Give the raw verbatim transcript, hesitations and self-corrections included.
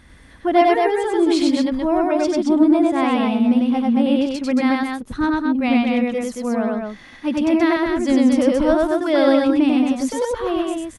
Whatever resolution the poor wretched woman as I am may have made to renounce the pomp and grandeur of this world, I dare not presume to oppose the will and commands of so pious